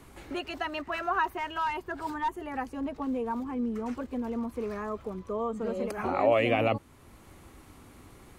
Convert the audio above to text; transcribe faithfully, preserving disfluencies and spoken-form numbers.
De que también podemos hacerlo esto como una celebración de cuando llegamos al millón, porque no lo hemos celebrado con todos, solo celebramos. Ah, oiga, la